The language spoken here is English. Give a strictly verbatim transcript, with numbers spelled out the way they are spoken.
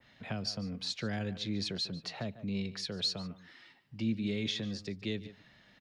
have some strategies or some techniques or some deviations to give